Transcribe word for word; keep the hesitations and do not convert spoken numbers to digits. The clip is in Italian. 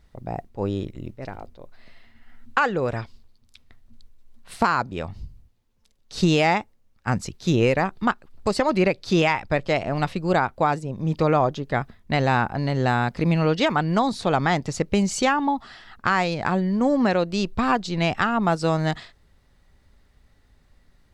vabbè, poi liberato. Allora, Fabio, chi è, anzi chi era, ma possiamo dire chi è, perché è una figura quasi mitologica nella, nella criminologia, ma non solamente. Se pensiamo ai, al numero di pagine Amazon